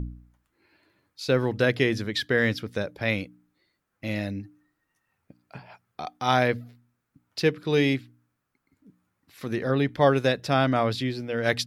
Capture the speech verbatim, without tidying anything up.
several decades of experience with that paint. And I typically, for the early part of that time, I was using their X